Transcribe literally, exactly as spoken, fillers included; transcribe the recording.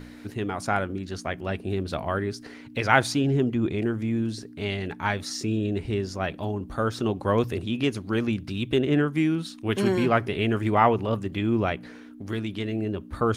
with him outside of me just like liking him as an artist is I've seen him do interviews and I've seen his like own personal growth, and he gets really deep in interviews, which mm. would be like the interview I would love to do, like really getting into personal